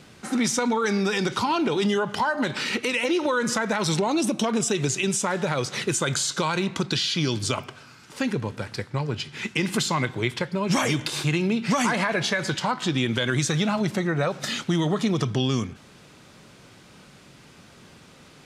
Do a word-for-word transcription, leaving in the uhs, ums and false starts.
to be somewhere in the, in the condo, in your apartment, in, anywhere inside the house. As long as the plug and save is inside the house, it's like Scotty put the shields up. Think about that technology. Infrasonic wave technology? Right. Are you kidding me? Right. I had a chance to talk to the inventor. He said, you know how we figured it out? We were working with a balloon.